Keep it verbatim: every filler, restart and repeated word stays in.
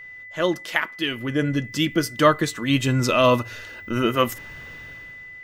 held captive within the deepest, darkest regions of... of